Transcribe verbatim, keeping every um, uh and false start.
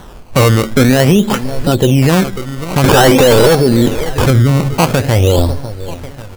Homme énergique, intelligent, en caractère résolu, faisant en face ailleurs.